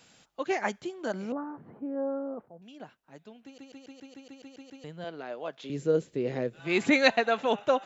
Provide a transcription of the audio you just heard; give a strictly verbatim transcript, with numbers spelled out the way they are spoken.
Okay, I think the last here for me lah. I don't think like what Jesus they have facing at the photo.